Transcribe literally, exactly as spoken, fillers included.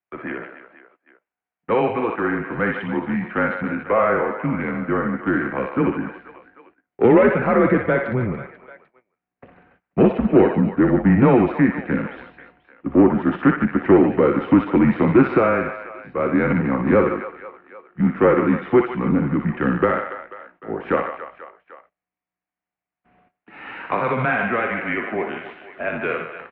here. No military information will be transmitted by or to him during the period of hostilities. All right, then how do I get back to England? Most important, there will be no escape attempts. The borders are strictly patrolled by the Swiss police on this side and by the enemy on the other. You try to leave Switzerland and you'll be turned back or shot. I'll have a man drive you to your quarters and, uh,